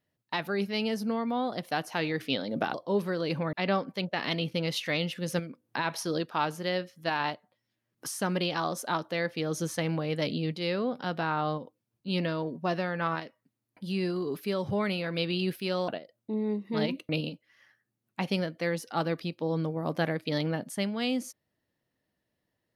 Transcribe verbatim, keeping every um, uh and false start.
everything is normal if that's how you're feeling about it. Overly horny. I don't think that anything is strange because I'm absolutely positive that somebody else out there feels the same way that you do about, you know, whether or not you feel horny or maybe you feel it. Mm-hmm. Like me. I think that there's other people in the world that are feeling that same ways.